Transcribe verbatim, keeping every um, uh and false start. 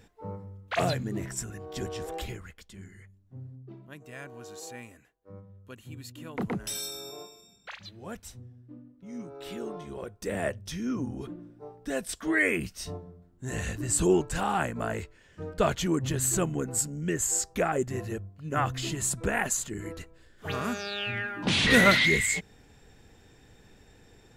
I'm an excellent judge of character. My dad was a Saiyan, but he was killed when I... What? You killed your dad too? That's great! This whole time I thought you were just someone's misguided, obnoxious bastard. Huh? Yes.